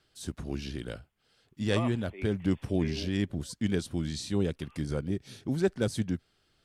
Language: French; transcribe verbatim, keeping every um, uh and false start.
ce projet-là. Il y a oh, eu un appel de projet pour une exposition il y a quelques années. Vous êtes là-dessus depuis